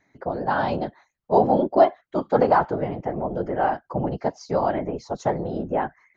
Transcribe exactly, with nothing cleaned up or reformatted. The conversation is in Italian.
online, ovunque, tutto legato ovviamente al mondo della comunicazione, dei social media,